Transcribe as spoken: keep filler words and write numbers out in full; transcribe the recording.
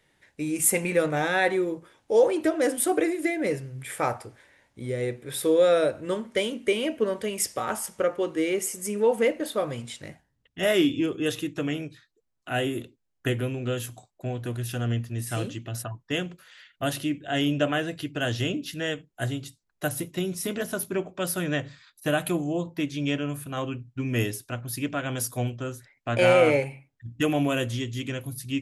e ser milionário, ou então mesmo sobreviver mesmo, de fato. E aí a pessoa não tem tempo, não tem espaço para poder se desenvolver pessoalmente, né? É, e eu, eu acho que também, aí, pegando um gancho co- com o teu questionamento inicial de Sim, passar o tempo, eu acho que ainda mais aqui pra gente, né, a gente tá, se- tem sempre essas preocupações, né? Será que eu vou ter dinheiro no final do, do mês para conseguir pagar minhas contas, pagar, é, ter uma moradia digna, conseguir